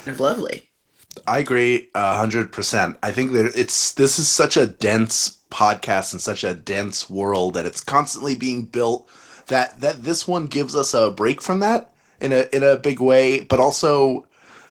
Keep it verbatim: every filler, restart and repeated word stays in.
of lovely. I agree a hundred percent. I think that it's this is such a dense podcast and such a dense world that it's constantly being built. That that this one gives us a break from that in a in a big way, but also